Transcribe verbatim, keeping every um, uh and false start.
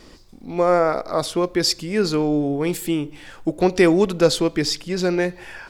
uma, a sua pesquisa, ou enfim, o conteúdo da sua pesquisa, né,